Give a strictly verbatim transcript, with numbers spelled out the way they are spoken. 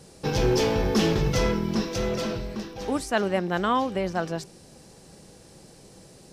Us saludem de nou des dels estudis